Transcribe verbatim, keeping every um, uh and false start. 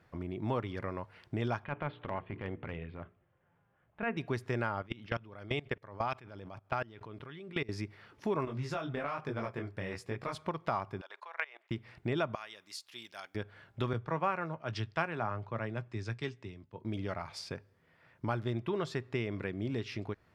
uomini morirono nella catastrofica impresa. Tre di queste navi, già duramente provate dalle battaglie contro gli inglesi, furono disalberate dalla tempesta e trasportate dalle correnti nella baia di Stredag, dove provarono a gettare l'ancora in attesa che il tempo migliorasse. Ma il ventuno settembre millecinquecento